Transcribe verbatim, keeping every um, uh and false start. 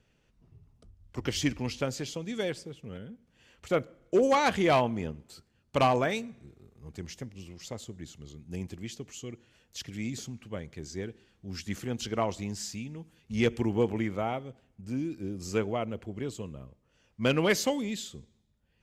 Porque as circunstâncias são diversas, não é? Portanto, ou há realmente, para além, não temos tempo de nos debruçar sobre isso, mas na entrevista o professor descrevia isso muito bem, quer dizer, os diferentes graus de ensino e a probabilidade de desaguar na pobreza ou não. Mas não é só isso.